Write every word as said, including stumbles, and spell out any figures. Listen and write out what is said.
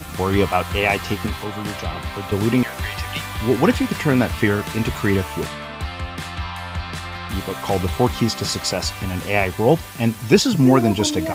worry about A I taking over your job or diluting your creativity. What if you could turn that fear into creative fuel? The book called The Four Keys to Success in an A I World. And this is more than just a guide.